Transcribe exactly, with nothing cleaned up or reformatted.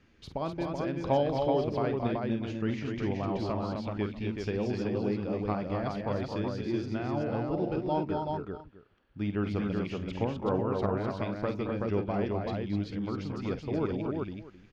Respondents and calls for the Biden administration to allow summer C fifteen sales in the wake of high gas prices is now a little bit longer. Leaders of the nation's corn growers are asking President Joe Biden to use emergency authority